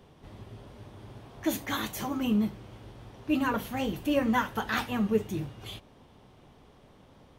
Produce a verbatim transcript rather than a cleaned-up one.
Because God told me, be not afraid, fear not, for I am with you.